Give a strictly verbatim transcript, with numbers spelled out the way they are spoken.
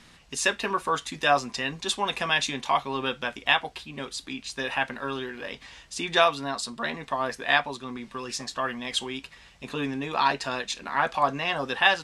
It's September first, two thousand ten. Just want to come at you and talk a little bit about the Apple keynote speech that happened earlier today. Steve Jobs announced some brand new products that Apple is going to be releasing starting next week, including the new iTouch, an iPod Nano that has